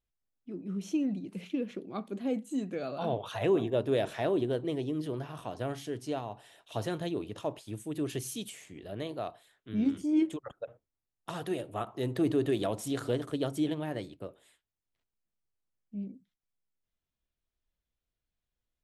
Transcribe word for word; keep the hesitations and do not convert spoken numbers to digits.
有有姓李的射手吗？不太记得了。哦，还有一个对，还有一个那个英雄，他好像是叫，好像他有一套皮肤就是戏曲的那个，嗯，虞姬。就是和啊，对，王，嗯，对对对，瑶姬和和瑶姬另外的一个，虞